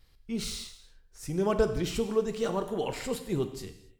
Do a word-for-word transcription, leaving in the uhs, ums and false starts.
ইস, সিনেমাটার দৃশ্যগুলো দেখে আমার খুব অস্বস্তি হচ্ছে।